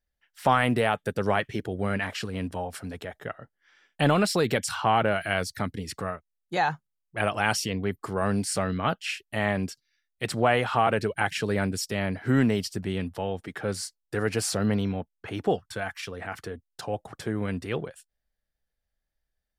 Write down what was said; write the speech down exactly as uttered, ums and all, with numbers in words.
find out that the right people weren't actually involved from the get-go. And honestly, it gets harder as companies grow. Yeah. At Atlassian, we've grown so much, and it's way harder to actually understand who needs to be involved because there are just so many more people to actually have to talk to and deal with.